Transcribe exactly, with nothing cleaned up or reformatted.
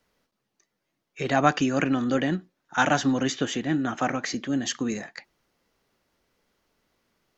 Erabaki horren ondoren, arras murriztu ziren Nafarroak zituen eskubideak.